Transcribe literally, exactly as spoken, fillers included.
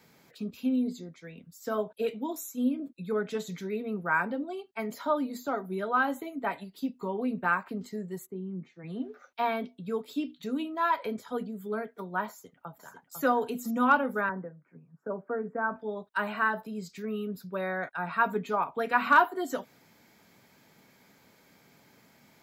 continues your dream. So it will seem you're just dreaming randomly until you start realizing that you keep going back into the same dream, and you'll keep doing that until you've learned the lesson of that. So it's not a random dream. So for example, I have these dreams where I have a job. Like I have this